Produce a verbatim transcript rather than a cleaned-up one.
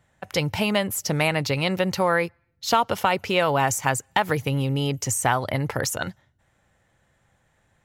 accepting payments to managing inventory, Shopify P O S has everything you need to sell in person.